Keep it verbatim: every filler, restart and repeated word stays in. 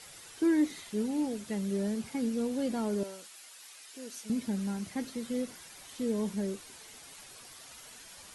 就是食物感觉它一个味道的就形成嘛，它其实是有很